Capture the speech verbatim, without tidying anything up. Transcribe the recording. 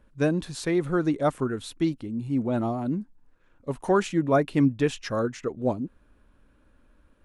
Then, to save her the effort of speaking, he went on, "Of course you'd like him discharged at once."